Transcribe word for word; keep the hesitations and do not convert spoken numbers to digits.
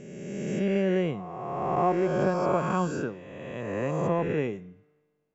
Council.